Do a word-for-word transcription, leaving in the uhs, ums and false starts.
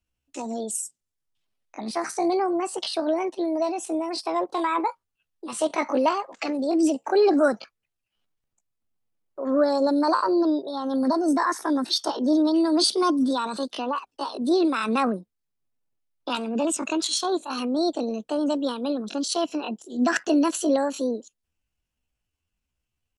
تدريس. كان شخص منهم ماسك شغلانة المدرس اللي أنا اشتغلت معاه ده، ماسكها كلها وكان بيبذل كل جهده. ولما لقى إن يعني المدرس ده أصلا مفيش تقدير منه، مش مادي على فكرة، لأ تقدير معنوي. يعني المدرس ما كانش شايف أهمية اللي التاني ده بيعمله، ما كانش شايف الضغط النفسي اللي هو فيه.